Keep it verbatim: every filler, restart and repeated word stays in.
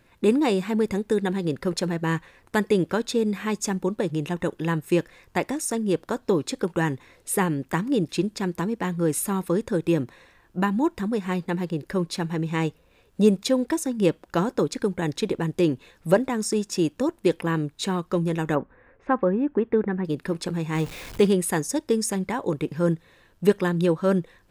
Đến ngày hai mươi tháng tư năm hai nghìn không trăm hai mươi ba, toàn tỉnh có trên hai trăm bốn mươi bảy nghìn lao động làm việc tại các doanh nghiệp có tổ chức công đoàn, giảm tám nghìn chín trăm tám mươi ba người so với thời điểm ba mươi mốt tháng mười hai năm hai nghìn không trăm hai mươi hai. Nhìn chung, các doanh nghiệp có tổ chức công đoàn trên địa bàn tỉnh vẫn đang duy trì tốt việc làm cho công nhân lao động. So với quý tư năm hai nghìn không trăm hai mươi hai, tình hình sản xuất kinh doanh đã ổn định hơn, việc làm nhiều hơn